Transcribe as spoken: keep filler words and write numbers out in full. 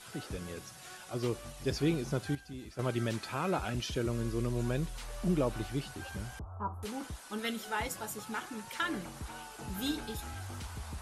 mache ich denn jetzt? Also deswegen ist natürlich die, ich sag mal, die mentale Einstellung in so einem Moment unglaublich wichtig. Ne? Absolut. Und wenn ich weiß, was ich machen kann, wie ich